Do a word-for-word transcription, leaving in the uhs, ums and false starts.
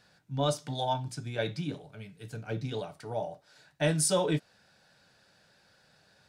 must belong to the ideal. I mean, it's an ideal after all. And so if